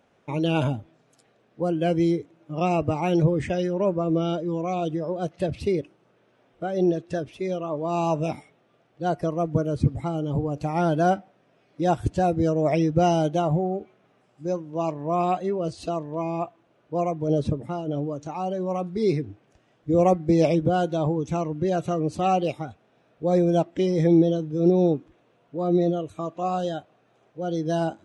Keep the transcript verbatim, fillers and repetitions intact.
معناها، والذي غاب عنه شيء ربما يراجع التفسير، فإن التفسير واضح، لكن ربنا سبحانه وتعالى يختبر عباده بالضراء والسراء، وربنا سبحانه وتعالى يربيهم، يربي عباده تربية صالحة وينقيهم من الذنوب ومن الخطايا. ولذا